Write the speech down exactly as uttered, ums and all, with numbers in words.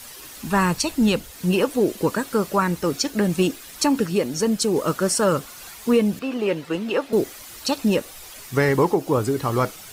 và trách nhiệm, nghĩa vụ của các cơ quan, tổ chức, đơn vị trong thực hiện dân chủ ở cơ sở, quyền đi liền với nghĩa vụ, trách nhiệm. Về bố cục của dự thảo luật,